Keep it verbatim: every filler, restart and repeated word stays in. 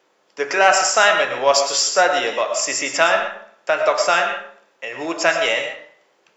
The class assignment was to study about Sisi Tan, Tan Tock San, and Wu Zhanyan.